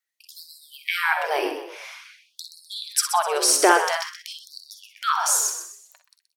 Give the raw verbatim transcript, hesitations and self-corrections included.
Happily, it's on your standard plus.